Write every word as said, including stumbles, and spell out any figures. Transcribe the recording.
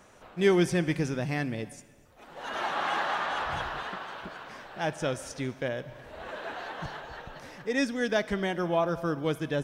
Knew it was him because of the handmaids. That's so stupid. It is weird that Commander Waterford was the designated